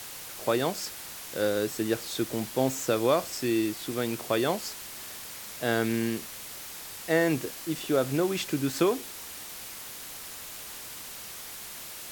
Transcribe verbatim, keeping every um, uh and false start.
croyance, euh, c'est-à-dire ce qu'on pense savoir, c'est souvent une croyance. Um, and if you have no wish to do so,